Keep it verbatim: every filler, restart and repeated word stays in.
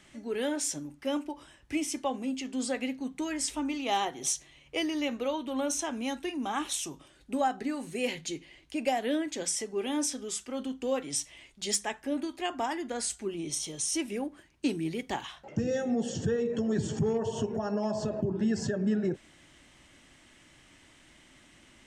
segurança no campo, principalmente dos agricultores familiares. Ele lembrou do lançamento em março do Abril Verde, que garante a segurança dos produtores, destacando o trabalho das polícias civil e militar. Temos feito um esforço com a nossa polícia militar